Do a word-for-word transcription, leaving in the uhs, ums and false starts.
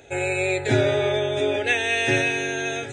Don't